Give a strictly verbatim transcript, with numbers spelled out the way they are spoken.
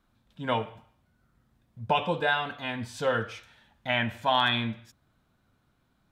you know, buckle down and search and find